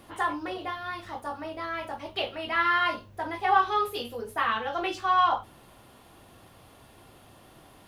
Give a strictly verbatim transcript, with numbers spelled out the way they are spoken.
จำไม่ได้ค่ะจำไม่ได้จำแพ็กเกจไม่ได้จำได้แค่ว่าห้องสี่ศูนย์สามแล้วก็ไม่ชอบ